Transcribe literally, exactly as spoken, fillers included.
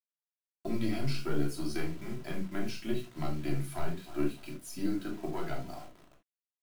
Um die Hemmschwelle zu senken, entmenschlicht man den Feind durch gezielte Propaganda.